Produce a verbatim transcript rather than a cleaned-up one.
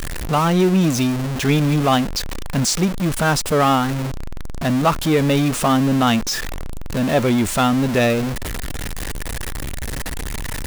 Lie you easy, dream you light, and sleep you fast for aye, and luckier may you find the night than ever you found the day.